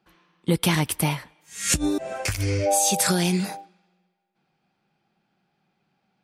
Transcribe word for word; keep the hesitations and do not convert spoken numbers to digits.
Le caractère. Citroën.